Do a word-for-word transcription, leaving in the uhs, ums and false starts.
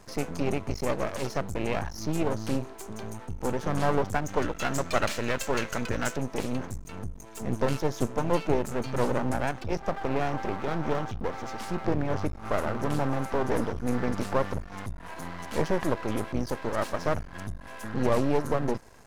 se quiere que se haga esa pelea sí o sí. Por eso no lo están colocando para pelear por el campeonato interino. Entonces supongo que reprogramarán esta pelea entre Jon Jones versus Stipe Miocic para algún momento del dos mil veinticuatro. Eso es lo que yo pienso que va a pasar. Y ahí es donde